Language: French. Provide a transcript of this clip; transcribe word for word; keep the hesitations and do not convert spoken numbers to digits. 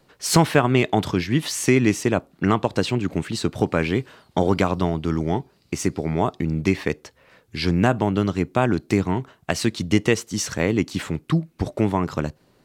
S'enfermer entre juifs, c'est laisser la, l'importation du conflit se propager en regardant de loin, et c'est pour moi une défaite. Je n'abandonnerai pas le terrain à ceux qui détestent Israël et qui font tout pour convaincre la